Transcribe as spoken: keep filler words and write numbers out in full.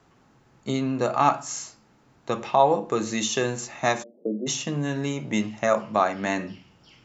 In the arts, the power positions have traditionally been held by men.